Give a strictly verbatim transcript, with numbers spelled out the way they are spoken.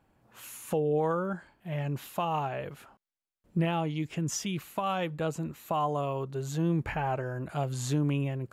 four, and five. Now you can see five doesn't follow the zoom pattern of zooming in